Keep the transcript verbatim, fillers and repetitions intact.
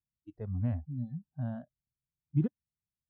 때문에 네. 어, 미래